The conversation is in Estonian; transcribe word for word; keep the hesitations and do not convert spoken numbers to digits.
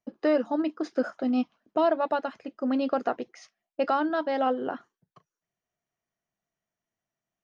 tööl hommikust õhtuni, paar vabatahtlikku mõnikord abiks, ega anna veel alla.